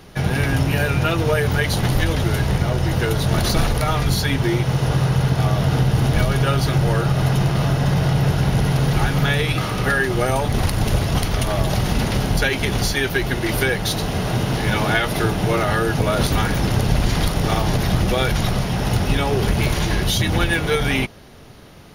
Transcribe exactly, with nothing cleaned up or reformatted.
And then yet another way it makes me feel good, you know, because my son found the C B. Uh, you know, it doesn't work. Uh, I may very well uh, take it and see if it can be fixed, you know, after what I heard last night. Um, but, you know, he, she went into the